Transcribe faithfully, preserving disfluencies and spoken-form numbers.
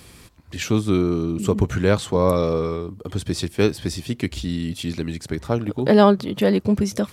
des choses euh, soit populaires, soit euh, un peu spécifi- spécifiques qui utilisent la musique spectrale, du coup. Alors, tu, tu as les compositeurs